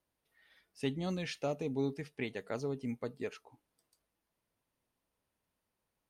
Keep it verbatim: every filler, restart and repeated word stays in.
Соединенные Штаты будут и впредь оказывать им поддержку.